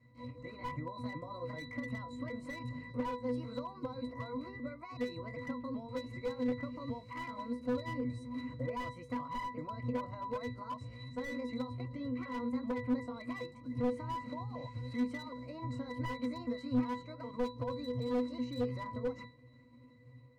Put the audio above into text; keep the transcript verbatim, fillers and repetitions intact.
Dina, who also modelled a cut-out swimsuit, wrote that she was almost Aruba ready with a couple more weeks to go and a couple more pounds to lose. The reality star has been working on her weight loss, saying that she lost fifteen pounds and went from a size eight to a size four. She told InTouch magazine that she has struggled with body image issues after watching